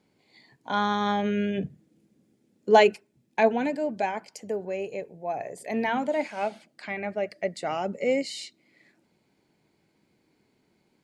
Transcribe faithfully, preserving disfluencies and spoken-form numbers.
Um, like, I want to go back to the way it was. And now that I have kind of like a job-ish,